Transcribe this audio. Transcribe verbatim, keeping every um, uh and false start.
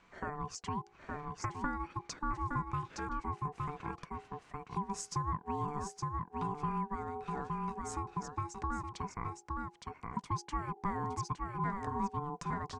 Harley Street. Her father had told her that they had her from Frederick. He was still at Rio, still at Rio, very well in health, and was in his best love to her, which was true both, and both being intelligent